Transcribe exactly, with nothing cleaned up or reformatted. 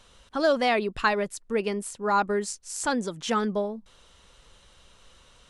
Hello there, you pirates, brigands, robbers, sons of John Bull.